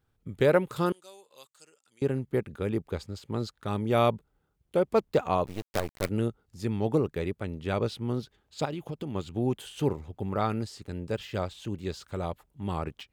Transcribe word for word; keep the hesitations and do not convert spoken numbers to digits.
بیرم خان گوٚو ٲخٕر امیرن پٮ۪ٹھ غٲلب گژھنَس منٛز کامیاب، تۄپتہٕ تہِ آو یہِ طے کرنہٕ زِ مغل کَرِ پنجابس منٛز ساروِی کھۄتہٕ مضبوٗط سُر حکمران سکندر شاہ سوری یَس خٕلاف مارچ۔